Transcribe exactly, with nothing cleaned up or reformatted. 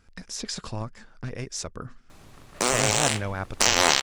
At six o'clock, I ate supper. I had no appetite.